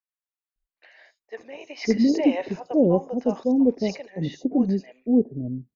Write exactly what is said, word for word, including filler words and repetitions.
De medyske stêf hat in plan betocht om it sikehús oer te nimmen.